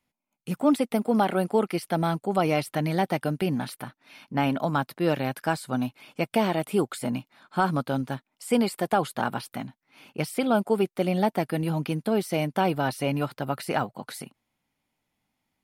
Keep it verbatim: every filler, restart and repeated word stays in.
Ja kun sitten kumarruin kurkistamaan kuvajaistani lätäkön pinnasta, näin omat pyöreät kasvoni ja käärät hiukseni, hahmotonta, sinistä taustaa vasten, ja silloin kuvittelin lätäkön johonkin toiseen taivaaseen johtavaksi aukoksi.